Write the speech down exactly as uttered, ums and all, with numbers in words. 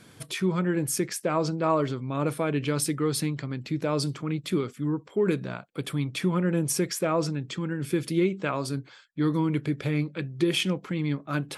two hundred six thousand dollars of modified adjusted gross income in two thousand twenty-two, if you reported that between two hundred six thousand dollars and two hundred fifty-eight thousand dollars, you're going to be paying additional premium on